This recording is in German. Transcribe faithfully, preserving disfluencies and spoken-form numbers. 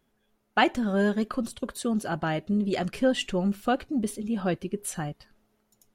Weitere Rekonstruktionsarbeiten wie am Kirchturm folgten bis in die heutige Zeit.